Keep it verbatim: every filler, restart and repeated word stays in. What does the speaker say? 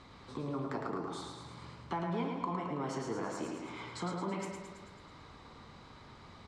y nunca crudos. También come nueces de Brasil. Son un